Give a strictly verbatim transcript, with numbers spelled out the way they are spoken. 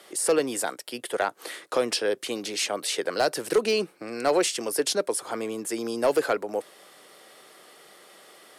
solenizantki, która kończy pięćdziesiąt siedem lat. W drugiej nowości muzyczne posłuchamy między innymi nowych albumów